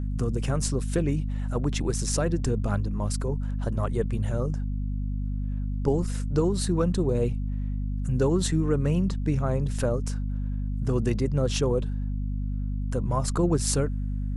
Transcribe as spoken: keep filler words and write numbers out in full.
though the Council of Philly, at which it was decided to abandon Moscow, had not yet been held. Both those who went away and those who remained behind felt, though they did not show it, that Moscow was certain